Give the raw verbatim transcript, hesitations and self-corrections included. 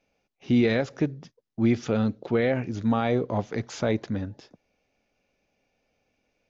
he asked with a queer smile of excitement.